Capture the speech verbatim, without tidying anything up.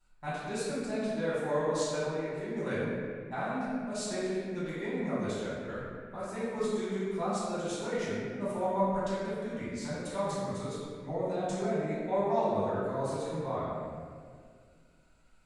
And discontent therefore was steadily accumulating, and, as stated in the beginning of this chapter, I think was due to class legislation in the form of protective duties and its consequences more than to any or all other causes combined.